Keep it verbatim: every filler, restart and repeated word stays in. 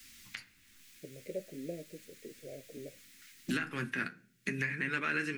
طب ما كده كلها تقفل تقفل على كلها. لا ما انت ان احنا هنا بقى لازم